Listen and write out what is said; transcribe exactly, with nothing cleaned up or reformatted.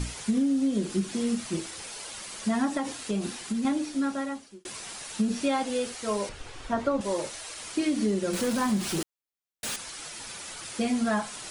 ににいちいち、長崎県南島原市西有江町里坊きゅうじゅうろくばんち。電話